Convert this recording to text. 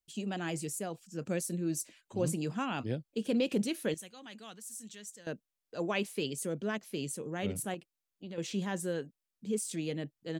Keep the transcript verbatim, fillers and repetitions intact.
humanize yourself to the person who's causing mm-hmm. you harm, yeah. it can make a difference. Like, oh my God, this isn't just a, a white face or a black face, or right? right? It's like, you know, she has a history and a, and